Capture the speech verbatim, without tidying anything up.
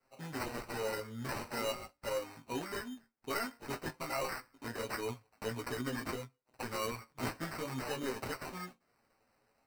ähm, äh, Omen, oder? So spricht man aus. Ich glaube so, der Hotelmanager, genau. Das Bild von Samuel Jackson.